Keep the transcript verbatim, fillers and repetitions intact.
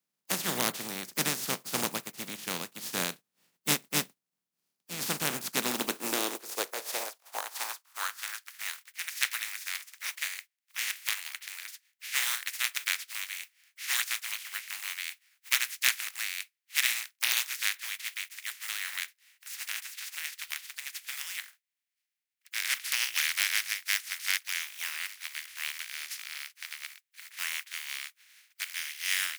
as you're watching these, it is so, somewhat like a T V show, like you said. It, it, you sometimes get a little bit numb, because like, I've seen this before, I've seen this before, I've seen this before, but kind of separating this out, like, okay, I had fun watching this. Sure, it's not the best movie. Sure, it's not the most original movie, but it's definitely hitting all of the Zatoichi beats that you're familiar with. And sometimes it's just nice to watch something that's familiar. Absolutely, and I, I think that's exactly where I'm coming from as a kind of an intro to a, a new year,